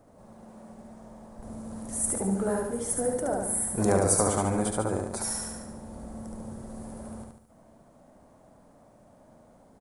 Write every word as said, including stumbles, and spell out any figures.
Das ist unglaublich, so etwas. Ja, das habe ich schon nicht erlebt.